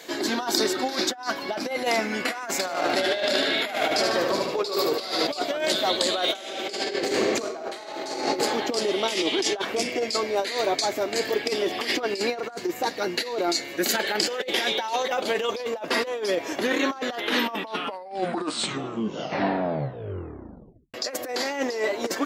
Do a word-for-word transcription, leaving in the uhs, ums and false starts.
Si más se escucha la tele en mi casa. Esta huevada. Escucho al hermano, la gente no me adora. Pásame porque le escucho a mi mierda de esa cantora. De esa cantora y canta ahora, pero que es la plebe. Mi rima es la rima, papá, hombre, sí. Este nene, y escucho